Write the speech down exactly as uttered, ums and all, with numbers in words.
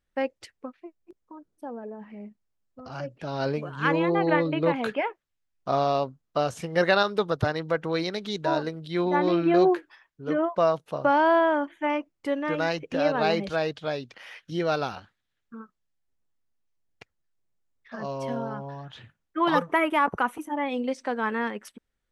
Perfect perfect कौन सा वाला है? Perfect darling you Ariana Grande का है लुक, क्या? सिंगर का नाम तो पता नहीं, बट वही है ना कि ओ darling you darling you look look look perfect perfect tonight, tonight. ये वाला है राइट शायद। राइट राइट, ये वाला। हाँ। अच्छा, और तो और लगता है कि आप काफी सारा इंग्लिश का गाना एक्सप्लोर